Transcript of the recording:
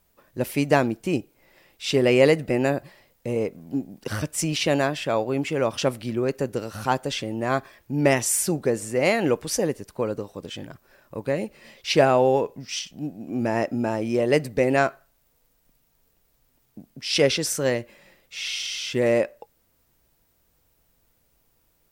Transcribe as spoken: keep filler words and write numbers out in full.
לפיד האמיתי, של הילד בין החצי שנה שההורים שלו עכשיו גילו את הדרכת השינה מהסוג הזה, אני לא פוסלת את כל הדרכות השינה, אוקיי? שההור... ש... מה... מהילד בין ה-שש עשרה ש...